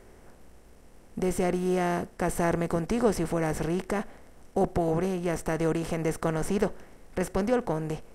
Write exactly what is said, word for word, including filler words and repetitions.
Desearía casarme contigo si fueras rica o pobre y hasta de origen desconocido, respondió el conde,